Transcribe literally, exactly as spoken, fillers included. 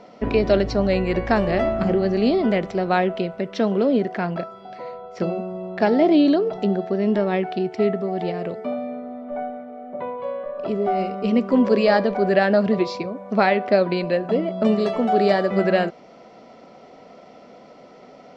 வாழ்க்கையை தொலைச்சவங்க இங்கே இருக்காங்க, அறுபதுலேயும் இந்த இடத்துல வாழ்க்கையை பெற்றவங்களும் இருக்காங்க. ஸோ கல்லறையிலும் இங்கு புதைந்த வாழ்க்கையை தேடுபவர் யாரோ? இது எனக்கும் புரியாத புதிரான ஒரு விஷயம். வாழ்க்கை அப்படின்றது உங்களுக்கும் புரியாத புதிரான